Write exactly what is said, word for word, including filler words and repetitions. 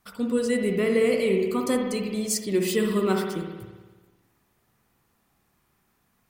composé des ballets et une cantate d'église qui le firent remarquer.